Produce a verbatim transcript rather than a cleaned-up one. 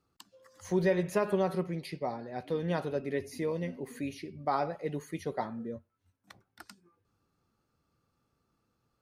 Fu realizzato un atrio principale, attorniato da direzione, uffici, bar ed ufficio cambio.